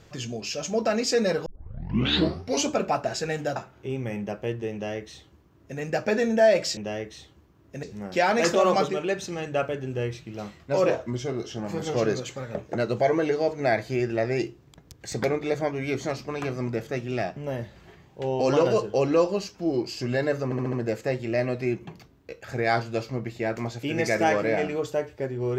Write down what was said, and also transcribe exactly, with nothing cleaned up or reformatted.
Ας πούμε, όταν είσαι ενεργό, πόσο περπατάς, ενενήντα? Είμαι ενενήντα πέντε ενενήντα έξι. ενενήντα πέντε ενενήντα έξι. ενενήντα έξι. Ναι. Και αν έχεις ε, τώρα, όπως με βλέπεις, με ενενήντα πέντε ενενήντα έξι κιλά. Ωραία. Μισό λεπτό, να το πάρουμε λίγο από την αρχή, δηλαδή σε παίρνουν τηλέφωνο από το γιου εφ σι να σου πούνε για εβδομήντα επτά κιλά. Ναι. Ο, ο, λόγο, ο λόγος που σου λένε εβδομήντα επτά κιλά είναι ότι χρειάζονται, ας πούμε, π.χ. άτομα σε αυτή την κατηγορία. Είναι λίγο στάκη κατηγορία.